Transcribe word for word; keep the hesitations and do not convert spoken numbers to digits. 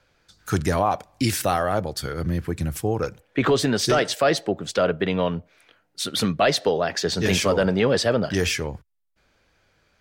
could go up if they are able to. I mean, if we can afford it. Because in the States, yeah. Facebook have started bidding on some, some baseball access and yeah, things sure. like that in the U S, haven't they? Yeah, sure.